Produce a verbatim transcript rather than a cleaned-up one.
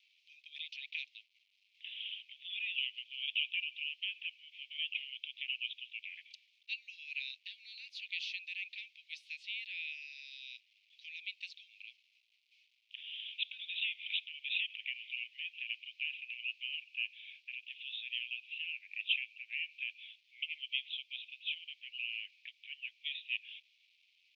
Buon pomeriggio Riccardo. Buon pomeriggio, buon pomeriggio a te naturalmente e buon pomeriggio a tutti i radioascoltatori. Allora, è una Lazio che scenderà in campo questa sera con la mente sgombra. Spero di sì, spero di sì perché naturalmente le proteste da una parte della tifoseria laziale e certamente un minimo di insoddisfazione per la campagna acquisti